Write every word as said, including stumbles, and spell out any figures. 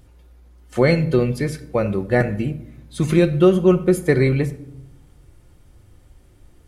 Fue entonces cuando Gandhi sufrió dos golpes terribles